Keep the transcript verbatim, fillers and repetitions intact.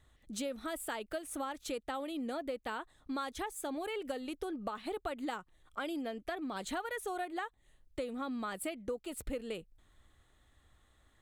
जेव्हा सायकलस्वार चेतावणी न देता माझ्या समोरील गल्लीतून बाहेर पडला आणि नंतर माझ्यावरच ओरडला तेव्हा माझे डोकेच फिरले.